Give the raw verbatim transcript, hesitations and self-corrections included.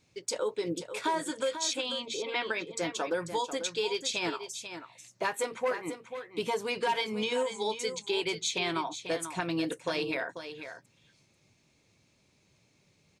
to open because of the change in membrane potential. They're voltage-gated channels. That's important because we've got a new voltage-gated channel that's coming into play here.